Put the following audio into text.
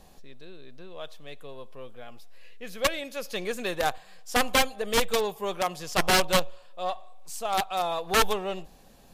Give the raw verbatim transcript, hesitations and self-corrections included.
So you do, you do watch makeover programs. It's very interesting, isn't it? Uh, sometimes the makeover programs is about the uh, uh, overrun